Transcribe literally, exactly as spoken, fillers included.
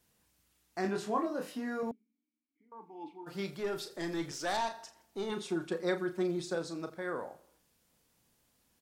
And it's one of the few parables where he gives an exact answer to everything he says in the parable.